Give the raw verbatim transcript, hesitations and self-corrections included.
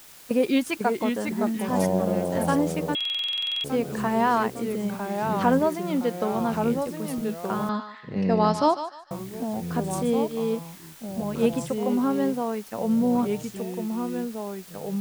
되게 일찍 갔거든. 일찍 한 사십 분에서 한 시간 일찍 가야 이제 가야 다른 선생님들도 워낙 다른 선생님들니까 음. 와서 어, 같이 뭐 얘기 조금 하면서 이제 업무 얘기 조금 하면서 이제 업무